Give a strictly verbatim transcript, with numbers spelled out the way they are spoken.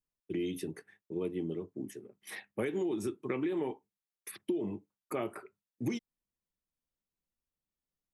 рейтинг Владимира Путина. Поэтому проблема в том, как вы